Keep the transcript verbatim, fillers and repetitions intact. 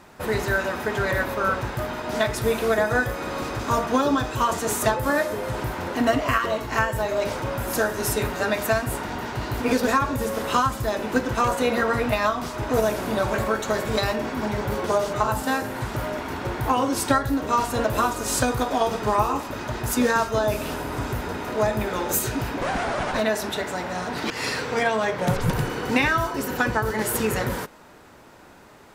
freezer or the refrigerator for next week or whatever, I'll boil my pasta separate and then add it as I like serve the soup. Does that make sense? Because what happens is the pasta, if you put the pasta in here right now, or like, you know, whatever towards the end when you boil the pasta, all the starch in the pasta and the pasta soak up all the broth, so you have like wet noodles. I know some chicks like that. We don't like those. Now is the fun part, we're gonna season.